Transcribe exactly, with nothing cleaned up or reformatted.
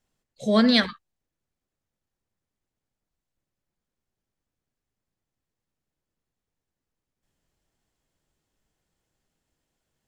鸵鸟、